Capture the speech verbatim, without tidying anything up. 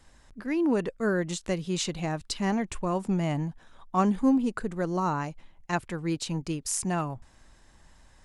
Greenwood urged that he should have ten or twelve men on whom he could rely after reaching deep snow.